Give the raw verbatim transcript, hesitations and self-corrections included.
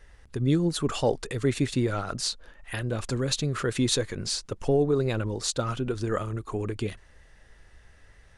The mules would halt every fifty yards, and after resting for a few seconds, the poor willing animals started of their own accord again.